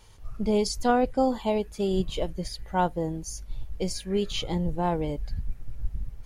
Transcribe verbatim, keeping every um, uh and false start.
The historical heritage of this province is rich and varied.